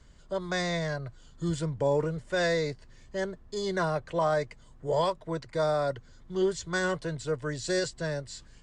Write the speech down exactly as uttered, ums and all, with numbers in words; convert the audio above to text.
A man who's emboldened faith and Enoch-like walk with God moves mountains of resistance